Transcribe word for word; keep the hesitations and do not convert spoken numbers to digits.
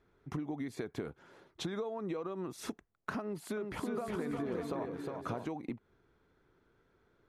불고기 세트, 즐거운 여름 숲캉스 평강랜드에서 가족 입